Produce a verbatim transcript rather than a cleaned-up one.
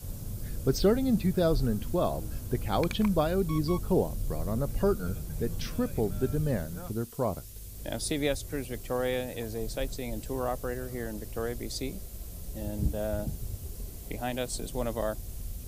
But starting in two thousand twelve, the Cowichan Biodiesel Co-op brought on a partner that tripled the demand for their product. Now, C V S Cruise Victoria is a sightseeing and tour operator here in Victoria, B C, and uh, behind us is one of our